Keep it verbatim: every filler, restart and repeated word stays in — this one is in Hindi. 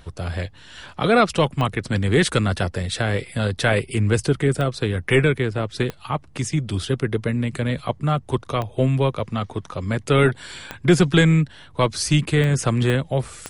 होता है। अगर आप स्टॉक मार्केट्स में निवेश करना चाहते हैं, चाहे चाहे इन्वेस्टर के हिसाब से या ट्रेडर के हिसाब से, आप किसी दूसरे पे डिपेंड नहीं करें। अपना खुद का होमवर्क, अपना खुद का मेथड, डिसिप्लिन को आप सीखें, समझें और